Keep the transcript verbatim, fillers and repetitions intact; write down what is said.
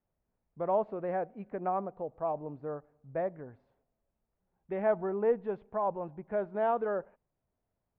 But also they had economical problems. They're beggars. They have religious problems because now they're